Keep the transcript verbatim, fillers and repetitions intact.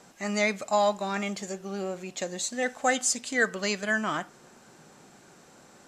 And they've all gone into the glue of each other, so they're quite secure, believe it or not.